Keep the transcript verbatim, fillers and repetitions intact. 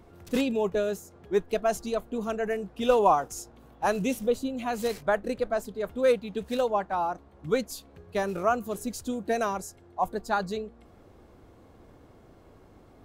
three motors with capacity of two hundred kilowatts. And this machine has a battery capacity of two hundred eighty-two kilowatt hour, which can run for six to ten hours after charging.